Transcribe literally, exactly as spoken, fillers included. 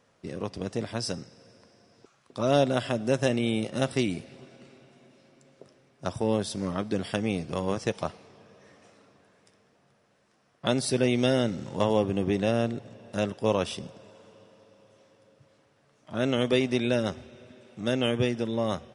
برتبة الحسن. قال حدثني أخي، أخوه اسمه عبد الحميد وهو ثقة، عن سليمان وهو ابن بلال القرشي، عن عبيد الله. من عبيد الله؟